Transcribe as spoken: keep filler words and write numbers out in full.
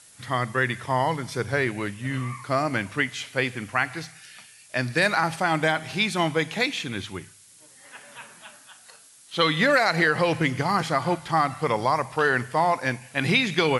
Todd Brady called and said, hey, will you come and preach Faith in Practice? And then I found out he's on vacation this week. So you're out here hoping, gosh, I hope Todd put a lot of prayer and thought, and, and he's going,